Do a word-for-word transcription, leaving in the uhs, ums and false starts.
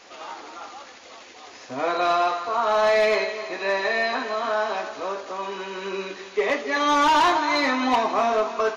सरापाए रहमत हो तुम के जाने मोहब्बत